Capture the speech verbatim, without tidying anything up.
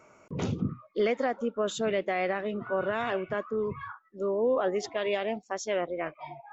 Letra tipo soil eta eraginkorra hautatu dugu aldizkariaren fase berrirako.